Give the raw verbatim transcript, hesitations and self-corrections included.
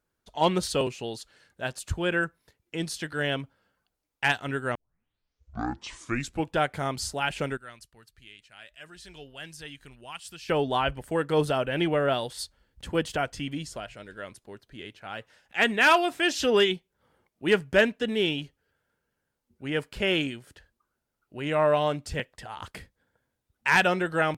on the socials. That's Twitter, Instagram, at Underground. That's Facebook.com slash Underground Sports PHI. Every single Wednesday, you can watch the show live before it goes out anywhere else. Twitch.tv slash Underground Sports PHI. And now officially, we have bent the knee. We have caved. We are on TikTok. At Underground